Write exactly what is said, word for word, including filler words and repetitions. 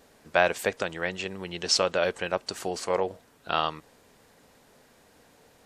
bad effect on your engine when you decide to open it up to full throttle. Um,